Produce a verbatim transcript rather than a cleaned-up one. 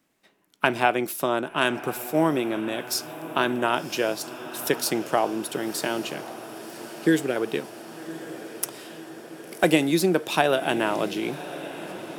I'm having fun. I'm performing a mix. I'm not just fixing problems during sound check. Here's what I would do. Again, using the pilot analogy,